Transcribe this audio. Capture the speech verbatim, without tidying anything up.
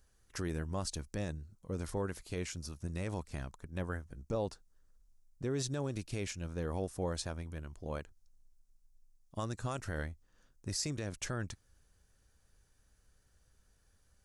Victory there must have been, or the fortifications of the naval camp could never have been built. There is no indication of their whole force having been employed. On the contrary, they seem to have turned to